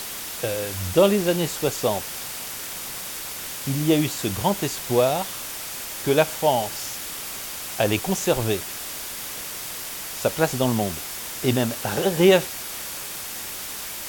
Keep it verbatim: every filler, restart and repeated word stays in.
euh, dans les années soixante, il y a eu ce grand espoir que la France allait conserver sa place dans le monde et même ré